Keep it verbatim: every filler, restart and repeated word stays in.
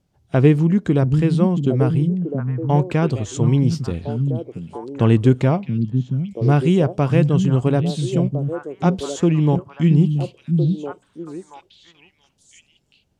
avait voulu que la présence de Marie encadre son ministère. Dans les deux cas, Marie apparaît dans une relation absolument unique